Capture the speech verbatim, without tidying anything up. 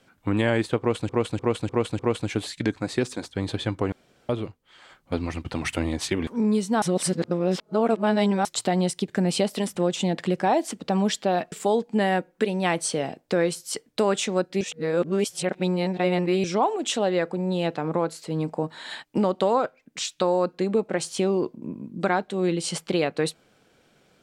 У меня есть вопрос, вопрос, вопрос, вопрос, вопрос насчет скидок на наследственность. Я не совсем понял сразу. Возможно, потому что у меня нет сиблингов. Не знаю, читание скидка на сестринство очень откликается, потому что дефолтное принятие, то есть то, чего ты близкому человеку, не там родственнику, но то, что ты бы простил брату или сестре. То есть